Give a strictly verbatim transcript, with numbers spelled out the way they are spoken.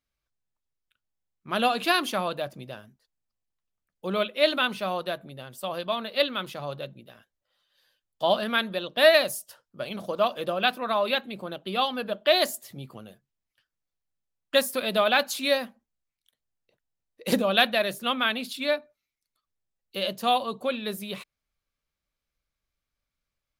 ملائکه هم شهادت میدن، اولوالعلم هم شهادت میدن، صاحبان علم هم شهادت میدن. قائما بالقسط، و این خدا عدالت رو رعایت میکنه، قیام به قسط میکنه. قسط و عدالت چیه؟ عدالت در اسلام معنیش چیه؟ اعطاء کل ذی